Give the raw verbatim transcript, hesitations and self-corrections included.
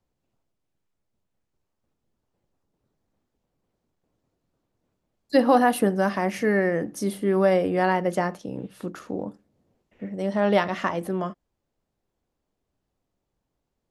最后他选择还是继续为原来的家庭付出，就是因为他有两个孩子嘛。